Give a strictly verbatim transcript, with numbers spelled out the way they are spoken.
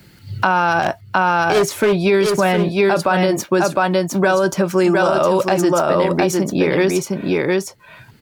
uh, uh, is for years when for years abundance when was abundance relatively, relatively low, as it's low, been in recent years. In recent years.